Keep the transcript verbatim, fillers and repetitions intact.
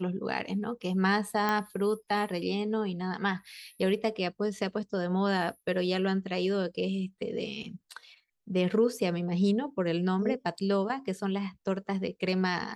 los lugares, ¿no? Que es masa, fruta, relleno y nada más. Y ahorita que ya pues se ha puesto de moda, pero ya lo han traído, que es este de, de Rusia, me imagino, por el nombre, patlova, que son las tortas de crema